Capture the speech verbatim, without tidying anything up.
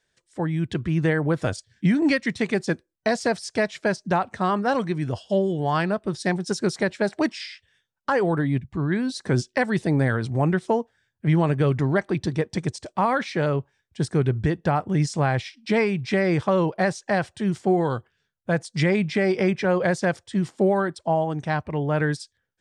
for you to be there with us. You can get your tickets at S F sketch fest dot com. That'll give you the whole lineup of San Francisco Sketch Fest, which I order you to peruse because everything there is wonderful. If you want to go directly to get tickets to our show, just go to bit.ly slash JJHOSF24. That's J J H O S F twenty-four. It's all in capital letters.